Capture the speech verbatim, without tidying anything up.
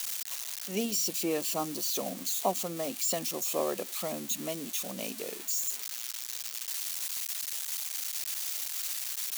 These severe thunderstorms often make Central Florida prone to many tornadoes.